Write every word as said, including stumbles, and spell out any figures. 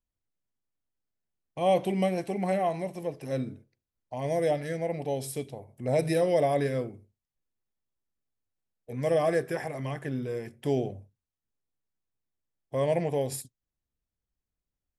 اه، طول ما طول ما هي على النار تفضل تقلب. على نار يعني ايه؟ نار متوسطه، لا هاديه قوي ولا عاليه قوي. النار العاليه تحرق معاك ال- التوم. فنار متوسط.